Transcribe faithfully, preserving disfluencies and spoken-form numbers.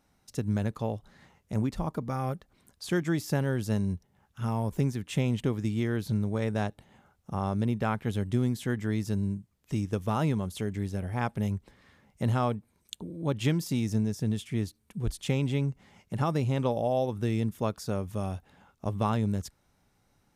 Medical, and we talk about surgery centers and how things have changed over the years and the way that uh, many doctors are doing surgeries and the, the volume of surgeries that are happening, and how what Jim sees in this industry is what's changing and how they handle all of the influx of uh, of volume that's